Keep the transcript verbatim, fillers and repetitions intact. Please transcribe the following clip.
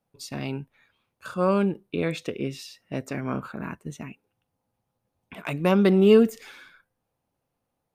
zijn. Gewoon eerste is het er mogen laten zijn. Ja, ik ben benieuwd